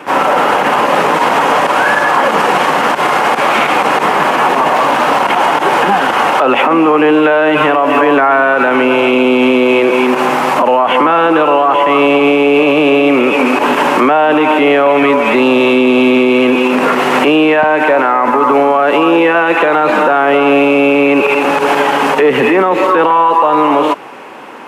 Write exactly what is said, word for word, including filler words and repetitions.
الحمد لله رب العالمين الرحمن الرحيم مالك يوم الدين إياك نعبد وإياك نستعين اهدنا الصراط المستقيم